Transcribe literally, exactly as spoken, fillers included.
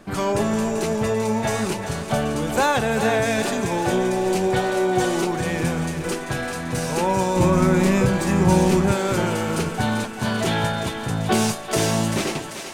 Cold, without her there to hold him, or him to hold her.